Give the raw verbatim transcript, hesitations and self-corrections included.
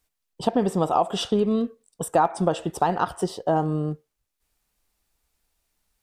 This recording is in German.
ich habe mir ein bisschen was aufgeschrieben. Es gab zum Beispiel zweiundachtzig ähm,